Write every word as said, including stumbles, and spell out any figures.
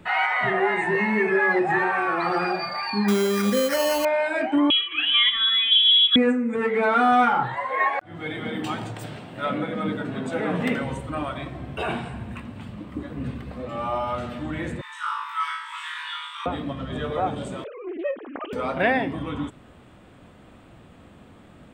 very very much అందరి వాళ్ళు ఇక్కడికి వచ్చారు మేము వస్తున్నామని టూ డేస్ మన విజయవాడ చూసాం